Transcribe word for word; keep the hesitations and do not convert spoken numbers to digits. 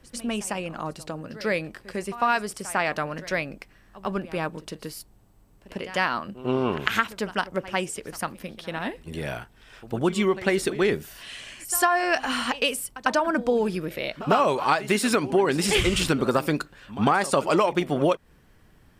Just me saying, oh, I just don't want to drink, because if I was to say I don't want to drink, I wouldn't be able to just put it down. Mm. I have to like replace it with something, you know? Yeah. But what do you replace it with? So, uh, it's. I don't want to bore you with it. No, I, this isn't boring. This is interesting because I think myself, a lot of people, what